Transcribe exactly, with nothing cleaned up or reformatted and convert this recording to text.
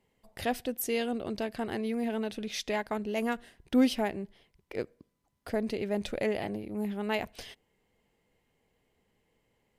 kräftezehrend und da kann eine junge Herrin natürlich stärker und länger durchhalten. G- könnte eventuell eine junge Herrin, naja.